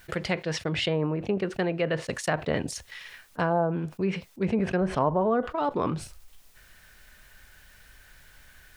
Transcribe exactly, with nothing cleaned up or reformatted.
protect us from shame. We think it's going to get us acceptance. Um, we we think it's going to solve all our problems.